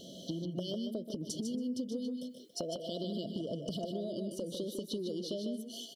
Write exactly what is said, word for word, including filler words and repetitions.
beating them for continuing to drink. So like having it be a downer in social situations